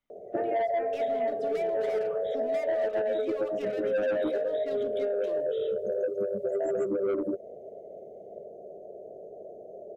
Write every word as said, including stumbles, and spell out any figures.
És un document obert, sotmès a revisió i redistribució dels seus objectius.